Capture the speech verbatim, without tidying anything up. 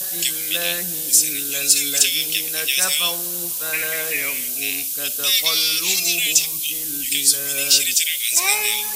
الله إلا الذين كفروا فلا يغرك تقلبهم في البلاد.